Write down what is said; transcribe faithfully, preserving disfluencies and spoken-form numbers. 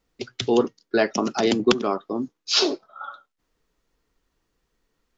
एक और platform I am Guru dot com.